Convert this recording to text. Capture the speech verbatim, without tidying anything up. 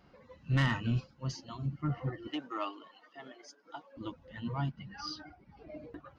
Mann was known for her liberal and feminist outlook and writings.